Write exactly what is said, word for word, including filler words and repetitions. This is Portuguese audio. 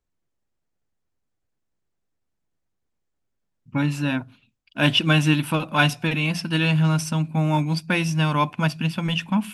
Pois é. É, ti- mas ele fa- a experiência dele é em relação com alguns países na Europa, mas principalmente com a